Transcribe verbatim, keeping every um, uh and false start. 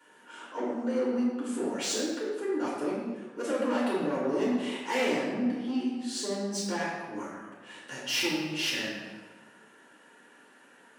Only a week before, so good for nothing, with her black and rolling, and he sends back word that Ching Chen